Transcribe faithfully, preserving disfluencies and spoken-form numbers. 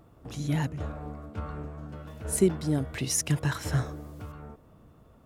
Pliable, c'est bien plus qu'un parfum.